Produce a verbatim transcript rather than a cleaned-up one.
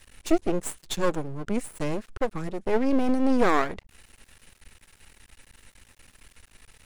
She thinks the children will be safe provided they remain in the yard.